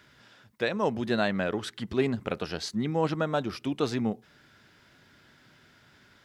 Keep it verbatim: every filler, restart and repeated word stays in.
Témou bude najmä ruský plyn, pretože s ním môžeme mať už túto zimu